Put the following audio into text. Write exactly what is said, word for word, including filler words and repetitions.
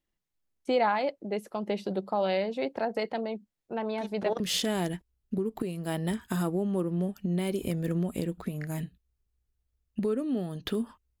tirar desse contexto do colégio e trazer também na minha vida. Omushahara gurikwingana ahabw'omurimo nari emirimo erikwingana. Buri muntu